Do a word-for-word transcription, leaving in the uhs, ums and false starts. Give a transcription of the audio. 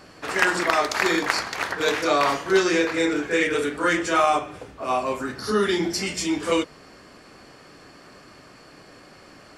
Cares about kids, that uh, really at the end of the day does a great job uh, of recruiting, teaching, coaching.